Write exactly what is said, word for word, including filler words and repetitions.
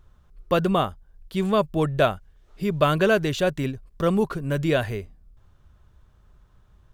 पद्मा किंवा पोड्डा ही बांगलादेशातील प्रमुख नदी आहे.